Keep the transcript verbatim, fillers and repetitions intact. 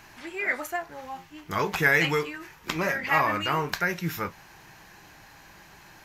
We here. What's up, Milwaukee? Okay. Thank well, you let, for having oh, me. Don't thank you for